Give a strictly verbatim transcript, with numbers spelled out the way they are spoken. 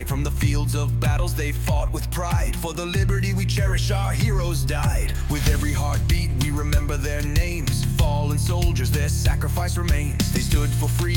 From the fields of battles they fought with pride. For the liberty we cherish, our heroes died. With every heartbeat we remember their names. Fallen soldiers, their sacrifice remains. They stood for freedom.